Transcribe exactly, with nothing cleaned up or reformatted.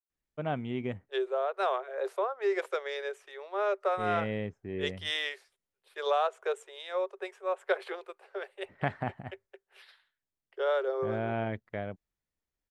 Quando amiga. Exato. Não, é, são amigas também, né? Se uma tá na. Sim, Meio sim. que se lasca assim, a outra tem que se lascar junto também. Caramba, mano. Ah, cara.